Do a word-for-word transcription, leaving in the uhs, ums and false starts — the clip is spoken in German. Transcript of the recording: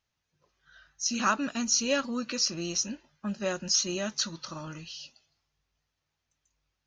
Sie haben ein sehr ruhiges Wesen und werden sehr zutraulich.